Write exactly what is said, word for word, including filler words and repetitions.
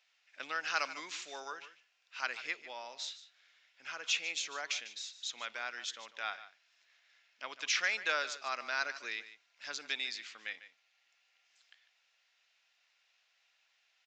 and learn how to move forward, how to hit walls, and how to change directions so my batteries don't die. Now, what the train does automatically hasn't been easy for me.